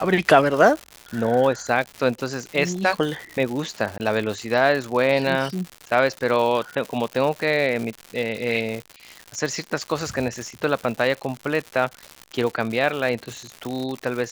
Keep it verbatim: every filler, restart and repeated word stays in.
fábrica, ¿verdad? No, exacto. Entonces, esta Híjole. me gusta. La velocidad es buena, sí, sí. ¿sabes? Pero te, como tengo que eh, eh, hacer ciertas cosas que necesito la pantalla completa, quiero cambiarla. Entonces, tú tal vez